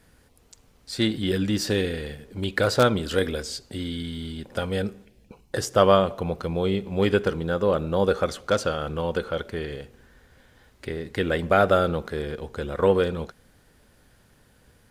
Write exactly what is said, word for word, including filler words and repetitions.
Sí, y él dice, mi casa, mis reglas. Y también estaba como que muy, muy determinado a no dejar su casa, a no dejar que, que, que la invadan o que, o que la roben. O